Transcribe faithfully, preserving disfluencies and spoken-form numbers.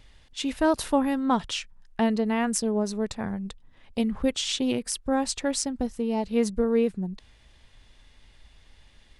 She felt for him much, and an answer was returned, in which she expressed her sympathy at his bereavement.